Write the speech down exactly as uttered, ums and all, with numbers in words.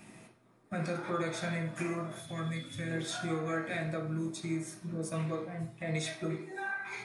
Other productions include phonic fairs, yogurt, and the blue cheese, Luxembourg, and Danish blue.